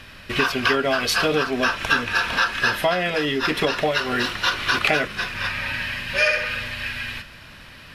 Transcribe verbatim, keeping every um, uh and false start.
You get some dirt on, it still doesn't look good. And finally you get to a point where you kind of